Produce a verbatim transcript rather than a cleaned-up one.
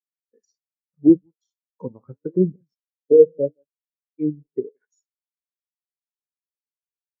Arbustos con hojas pequeñas, puede ser enteras.